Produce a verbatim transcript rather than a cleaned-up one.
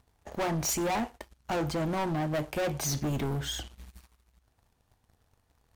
quantiat el genoma d'aquests virus.